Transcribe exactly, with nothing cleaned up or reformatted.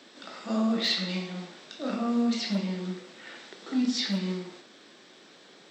Oh swim, oh swim, good swim.